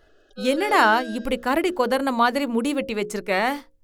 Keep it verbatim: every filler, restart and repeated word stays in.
என்னடா இப்படி கரடி கொதர்ன மாதிரி முடி வெட்டி வச்சிருக்க?